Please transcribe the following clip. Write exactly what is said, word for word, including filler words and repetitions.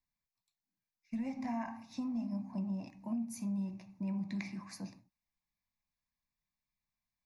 Хэрвээ та хэн нэгэн хүний үн цэнийг нэмэгдүүлэхийг хүсвэл